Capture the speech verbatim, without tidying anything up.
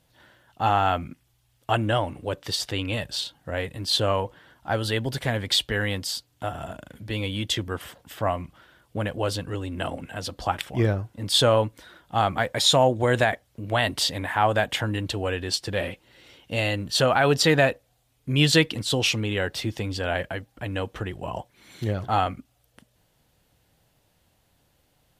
um, unknown what this thing is, right? And so I was able to kind of experience uh, being a YouTuber f- from when it wasn't really known as a platform. Yeah. And so um, I, I saw where that went and how that turned into what it is today. And so I would say that music and social media are two things that I, I, I know pretty well. Yeah. Um,